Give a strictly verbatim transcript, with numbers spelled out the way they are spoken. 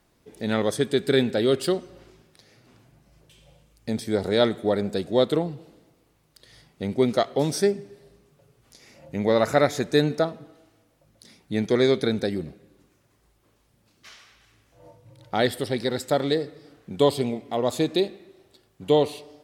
en Albacete treinta y ocho, en Ciudad Real cuarenta y cuatro, en Cuenca once, en Guadalajara setenta y en Toledo treinta y uno. A estos hay que restarle dos en Albacete, dos